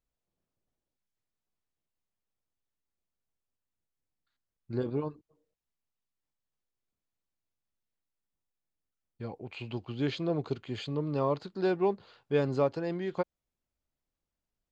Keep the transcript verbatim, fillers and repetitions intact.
LeBron ya otuz dokuz yaşında mı kırk yaşında mı ne artık LeBron ve yani zaten en büyük